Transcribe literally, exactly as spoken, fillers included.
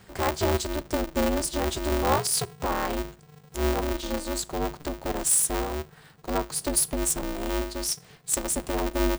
Cá diante do teu Deus, diante do nosso Pai, em nome de Jesus, coloca o teu coração, coloca os teus pensamentos. Se você tem alguma